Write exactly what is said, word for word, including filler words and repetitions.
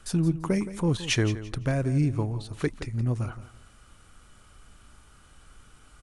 so with great fortitude to bear the evils afflicting another.